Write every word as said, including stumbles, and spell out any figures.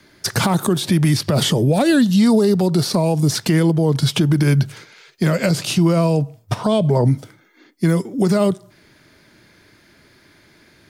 CockroachDB special? Why are you able to solve the scalable and distributed, you know, S Q L problem, you know, without